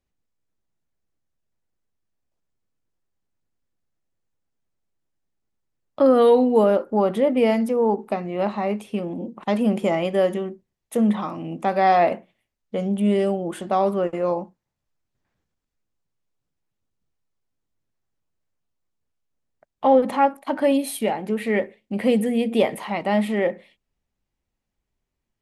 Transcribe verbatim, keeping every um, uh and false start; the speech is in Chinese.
呃，我我这边就感觉还挺还挺便宜的，就正常大概人均五十刀左右。哦，它它可以选，就是你可以自己点菜，但是